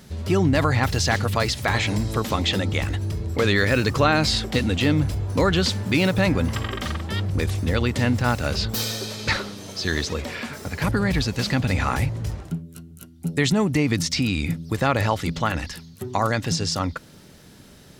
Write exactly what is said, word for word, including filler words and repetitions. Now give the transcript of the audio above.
He'll never have to sacrifice fashion for function again. Whether you're headed to class, hitting the gym, or just being a penguin. With nearly ten Tatas. Seriously, are the copywriters at this company high? There's no David's Tea without a healthy planet. Our emphasis on...